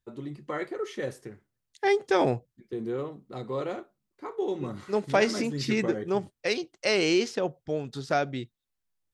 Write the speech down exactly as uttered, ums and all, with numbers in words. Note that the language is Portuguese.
do Linkin Park era o Chester, É, então, entendeu? Agora acabou, mano. não Não é faz mais Linkin sentido. Park. Não, é, é esse é o ponto, sabe?